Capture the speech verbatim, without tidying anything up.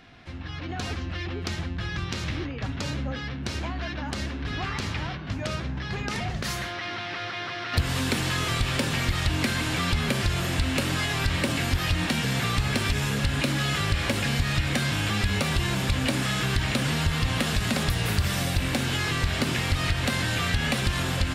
You know what you need? You need a Holy Ghost enema right up your spirit.